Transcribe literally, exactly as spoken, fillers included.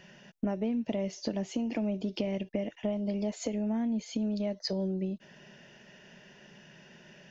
Ma ben presto la sindrome di Gerber rende gli esseri umani simili a zombie.